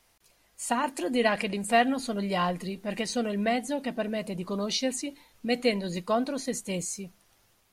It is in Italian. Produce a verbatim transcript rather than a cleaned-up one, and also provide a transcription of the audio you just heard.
Sartre dirà che l'inferno sono gli altri perché sono il mezzo che permette di conoscersi mettendosi contro se stessi.